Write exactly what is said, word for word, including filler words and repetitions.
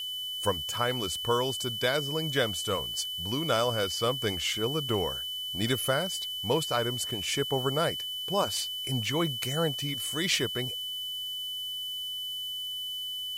From timeless pearls to dazzling gemstones, Blue Nile has something she'll adore. Need it fast? Most items can ship overnight. Plus, enjoy guaranteed free shipping